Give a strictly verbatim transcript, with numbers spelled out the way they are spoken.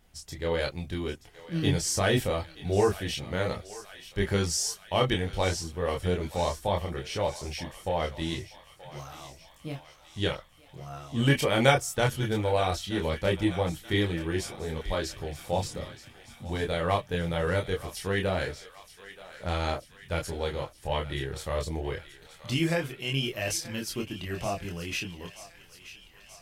to go out and do it mm. in a safer, more efficient manner. Because I've been in places where I've heard them fire five hundred shots and shoot five deer. Wow. Yeah. Yeah. Wow. Literally, and that's that's within the last year. Like, they did one fairly recently in a place called Foster, where they were up there and they were out there for three days. Uh, that's all they got, five deer, as far as I'm aware. Do you have any estimates what the deer population looks like?